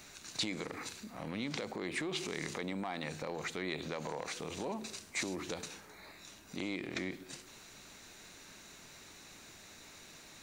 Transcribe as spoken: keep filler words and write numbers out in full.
тигр. А у них такое чувство или понимание того, что есть добро, что зло, чуждо. И, и